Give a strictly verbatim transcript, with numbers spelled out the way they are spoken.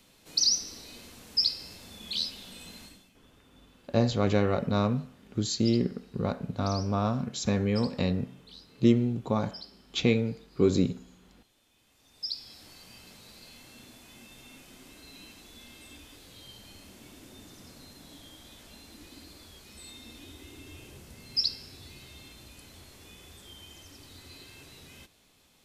S Rajaratnam Lucy Ratnammah Samuel and Lim Guat Kheng Rosie